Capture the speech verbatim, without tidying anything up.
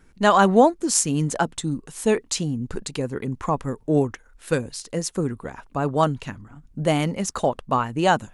Now I want the scenes up to thirteen put together in proper order, first as photographed by one camera, then as caught by the other.